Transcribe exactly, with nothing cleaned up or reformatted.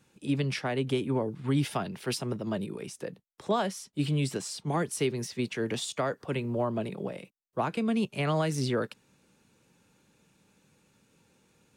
even try to get you a refund for some of the money wasted. Plus, you can use the Smart Savings feature to start putting more money away. Rocket Money analyzes your account